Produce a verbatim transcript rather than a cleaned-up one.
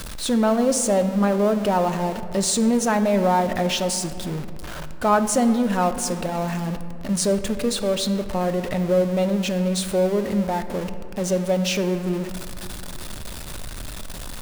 Sir Melias said, My lord Galahad, as soon as I may ride I shall seek you. God send you health, said Galahad, and so took his horse and departed, and rode many journeys forward and backward, as adventure would lead.